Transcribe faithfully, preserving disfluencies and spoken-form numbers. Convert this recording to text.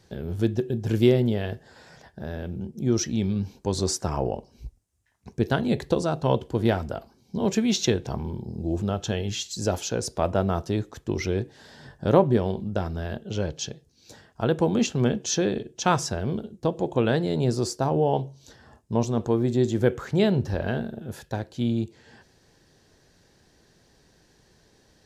wydrwienie już im pozostało. Pytanie, kto za to odpowiada? No oczywiście tam główna część zawsze spada na tych, którzy robią dane rzeczy. Ale pomyślmy, czy czasem to pokolenie nie zostało, można powiedzieć, wepchnięte w taki